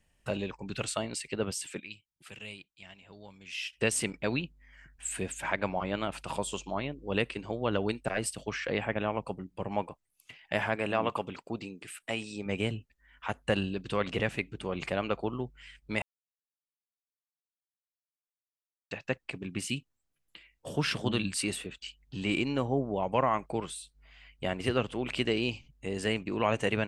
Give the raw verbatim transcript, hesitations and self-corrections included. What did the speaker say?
خلي الكمبيوتر ساينس كده بس في الايه، في الرايق يعني، هو مش داسم قوي في في حاجه معينه في تخصص معين، ولكن هو لو انت عايز تخش اي حاجه ليها علاقه بالبرمجه، اي حاجه ليها مم. علاقه بالكودينج في اي مجال، حتى ال- بتوع الجرافيك بتوع الكلام ده كله، محتاج بالبي سي، خش خد مم. السي اس خمسين، لان هو عباره عن كورس، يعني تقدر تقول كده ايه، آه، زي ما بيقولوا عليه تقريبا